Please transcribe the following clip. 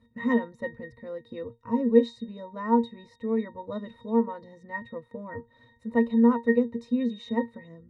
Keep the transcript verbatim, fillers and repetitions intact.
Madam, said Prince Curlicue, I wish to be allowed to restore your beloved Florimond to his natural form, since I cannot forget the tears you shed for him.